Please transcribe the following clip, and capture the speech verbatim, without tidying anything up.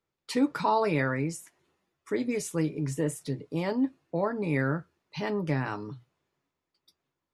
Two collieries previously existed in or near Pengam.